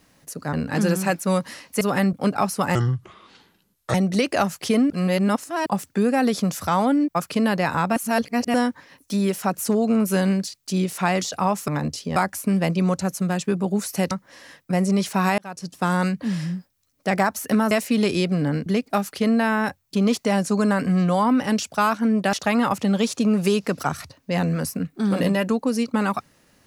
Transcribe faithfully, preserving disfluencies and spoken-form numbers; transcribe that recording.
sogar. Also mhm. das hat so, so ein, und auch so ein, ein Blick auf Kinder, noch oft bürgerlichen Frauen, auf Kinder der Arbeitsleute, die verzogen sind, die falsch aufwachsen, wenn die Mutter zum Beispiel berufstätig, wenn sie nicht verheiratet waren. Mhm. Da gab es immer sehr viele Ebenen. Blick auf Kinder, die nicht der sogenannten Norm entsprachen, da strenge auf den richtigen Weg gebracht werden müssen. Mhm. Und in der Doku sieht man auch